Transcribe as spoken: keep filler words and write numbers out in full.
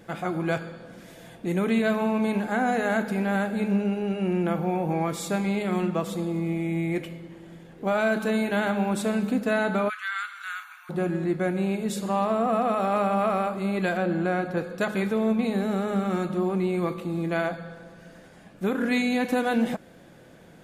حوله لنريه من آياتنا إنه هو السميع البصير وآتينا موسى الكتاب وجعلناه هدى لبني إسرائيل ألا تتخذوا من دوني وكيلا ذرية من